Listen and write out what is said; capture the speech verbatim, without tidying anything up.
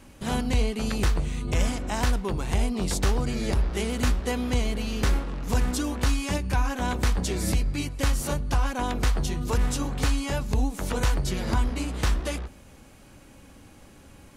Haneri, eh album hai ni story ya teri te meri. Vajugi hai karan vich, C P te sataran vich. Vajugi hai woofer ch handi.